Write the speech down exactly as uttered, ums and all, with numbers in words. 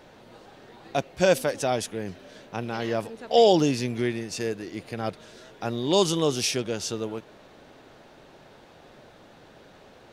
A perfect ice cream. And now you have all these ingredients here that you can add, and loads and loads of sugar so that we're